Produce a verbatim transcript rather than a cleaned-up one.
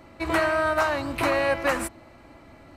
nada en qué pensar.